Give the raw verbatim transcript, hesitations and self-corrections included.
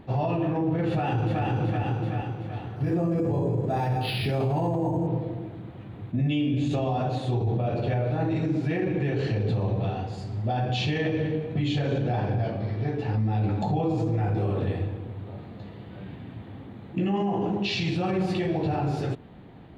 حال رو بفهم بدانه با بچه ها نیم ساعت صحبت کردن این ضد خطاب است. بچه بیش از ده دقیقه تمرکز نداره. اینا چیزایی است که متاسف